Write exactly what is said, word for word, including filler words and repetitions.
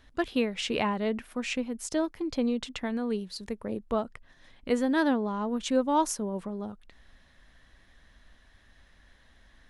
But here, she added, for she had still continued to turn the leaves of the great book, is another law which you have also overlooked.